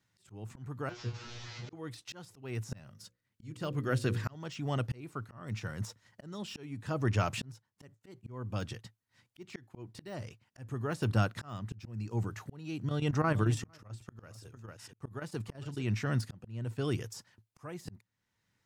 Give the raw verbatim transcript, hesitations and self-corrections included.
Tool from Progressive. It works just the way it sounds. You tell Progressive how much you want to pay for car insurance, and they'll show you coverage options that fit your budget. Get your quote today at Progressive dot com to join the over twenty-eight million drivers who trust Progressive. Progressive Casualty Insurance Company and Affiliates. Price and